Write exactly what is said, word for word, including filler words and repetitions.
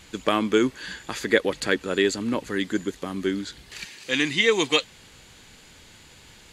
the bamboo. I forget what type that is. I'm not very good with bamboos. And in here we've got